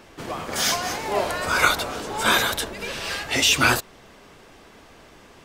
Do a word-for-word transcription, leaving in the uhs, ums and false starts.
فراد فراد حشمت